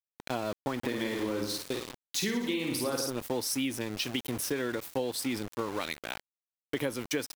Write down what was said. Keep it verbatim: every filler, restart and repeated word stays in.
uh, point they made was that two games less than a full season should be considered a full season for a running back because of just